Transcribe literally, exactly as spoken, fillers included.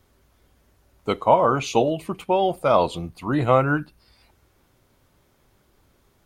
The car sold for twelve thousand three hundred